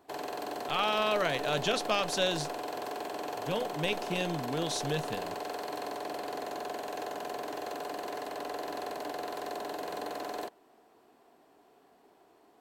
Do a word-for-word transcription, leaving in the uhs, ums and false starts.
All right. Uh, Just Bob says, don't make him Will Smith him.